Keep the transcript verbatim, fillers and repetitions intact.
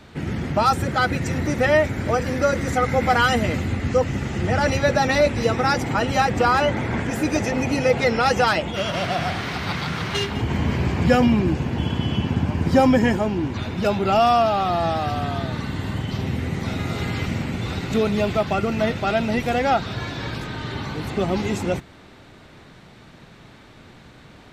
बात से काफी चिंतित है और इंदौर की सड़कों पर आए हैं। तो मेरा निवेदन है कि यमराज खाली हाथ जाए, किसी की जिंदगी लेके ना जाए। यम यम है हम, यमराज। जो नियम का पालन नहीं पालन नहीं करेगा उसको हम इस